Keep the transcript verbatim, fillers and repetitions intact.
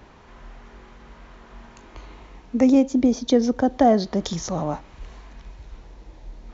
да я тебя сейчас закатаю за такие слова